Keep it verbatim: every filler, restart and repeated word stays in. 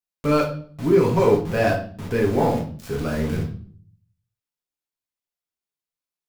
But we'll hope that they won't, said Langdon.